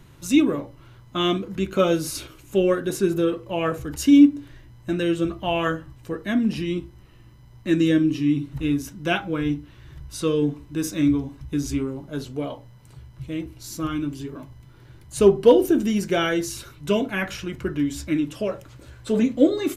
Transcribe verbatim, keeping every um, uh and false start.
zero um, because for this is the R for T, and there's an R for M G, and the M G is that way, so this angle is zero as well. Okay, sine of zero. So both of these guys don't actually produce any torque. So the only